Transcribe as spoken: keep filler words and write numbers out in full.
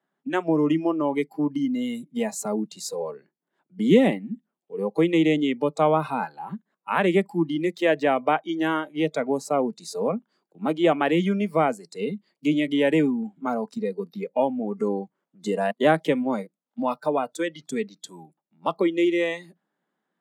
na mũrũri mũno gĩkundi-inĩ gĩa Sauti Sol. Bien, ũrĩa ũkoinĩire nyĩmbo ta Wahala, arĩ gĩkundi-inĩ kĩa njamba inya gĩetagwo Sauti Sol, kumagia marĩ university nginyagia rĩu marokire gũthiĩ o mũndũ njĩra yake mwe mwaka wa twenty twenty-two. Makoinĩire